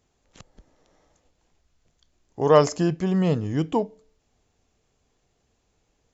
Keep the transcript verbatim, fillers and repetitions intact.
уральские пельмени ютуб